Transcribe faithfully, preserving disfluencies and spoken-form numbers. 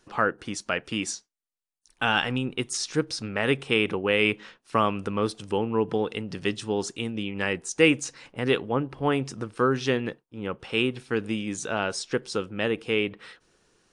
apart piece by piece. Uh, I mean, it strips Medicaid away from the most vulnerable individuals in the United States. And at one point, the version, you know, paid for these uh, strips of Medicaid